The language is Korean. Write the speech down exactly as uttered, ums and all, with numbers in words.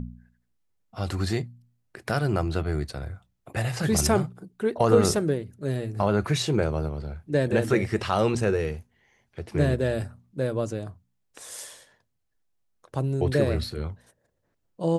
아, 누구지? 그 다른 남자 배우 있잖아요. 벤 애플렉 맞나? 크리스찬 크리, 어, 맞아. 크리스찬 베일. 네, 아, 네. 맞아. 크리스찬 베일 맞아, 맞아. 네, 벤 네, 애플렉이 네. 그 다음 세대 네, 배트맨인데 네. 네, 맞아요. 어떻게 봤는데 보셨어요?